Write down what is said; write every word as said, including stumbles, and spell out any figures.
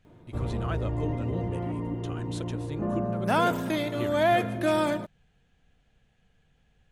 Because in either olden or medieval times, such a thing couldn't have occurred. Nothing with God.